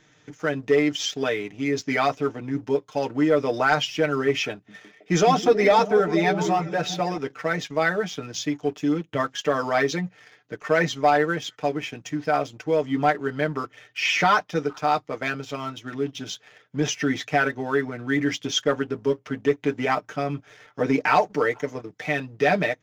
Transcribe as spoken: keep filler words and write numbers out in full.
friend Dave Slade. He is the author of a new book called We Are the Last Generation. He's also the author of the Amazon bestseller, The Christ Virus, and the sequel to it, Dark Star Rising. The Christ Virus, published in two thousand twelve, you might remember, shot to the top of Amazon's religious mysteries category when readers discovered the book predicted the outcome or the outbreak of a pandemic